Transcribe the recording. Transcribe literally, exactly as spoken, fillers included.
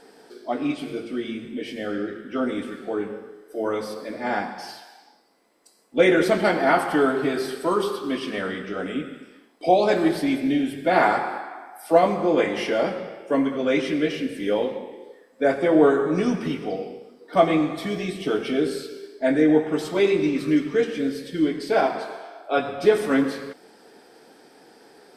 on each of the three missionary journeys recorded for us in Acts. Later, sometime after his first missionary journey, Paul had received news back from Galatia, from the Galatian mission field, that there were new people coming to these churches, and they were persuading these new Christians to accept a different